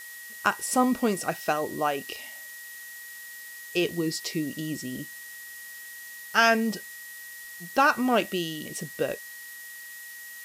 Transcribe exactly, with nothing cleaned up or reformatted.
at some points I felt like it was too easy. And that might be, it's a book.